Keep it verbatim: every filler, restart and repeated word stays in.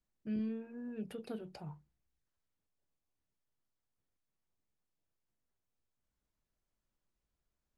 음, 좋다, 좋다.